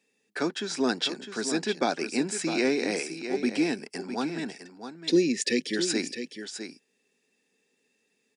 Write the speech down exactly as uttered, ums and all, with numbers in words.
Coach's Luncheon, Coach's presented Luncheon, by the presented N C A A, by the N C A A will begin in will one begin minute. In one minute. Please take your Please seat. Take your seat.